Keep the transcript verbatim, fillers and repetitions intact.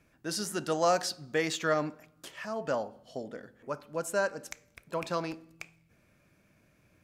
This is the deluxe bass drum cowbell holder. What, what's that? It's, don't tell me.